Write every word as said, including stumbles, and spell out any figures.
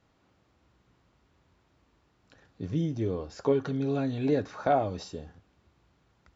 видео сколько милане лет в хаосе